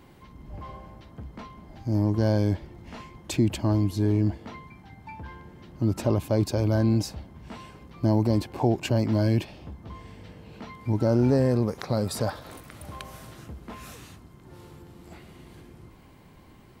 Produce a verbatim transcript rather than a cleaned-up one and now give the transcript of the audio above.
And we'll go two times zoom on the telephoto lens. Now we'll go into portrait mode. We'll go a little bit closer.